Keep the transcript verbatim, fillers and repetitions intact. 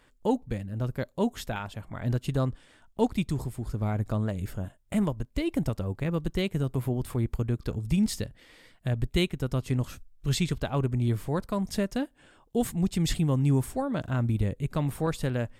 ook ben en dat ik er ook sta, zeg maar. En dat je dan ook die toegevoegde waarde kan leveren. En wat betekent dat ook? Hè? Wat betekent dat bijvoorbeeld voor je producten of diensten? Uh, betekent dat dat je nog precies op de oude manier voort kan zetten? Of moet je misschien wel nieuwe vormen aanbieden? Ik kan me voorstellen